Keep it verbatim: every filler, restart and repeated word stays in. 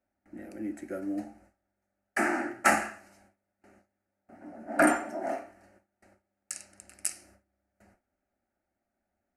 Yeah, we need to go more.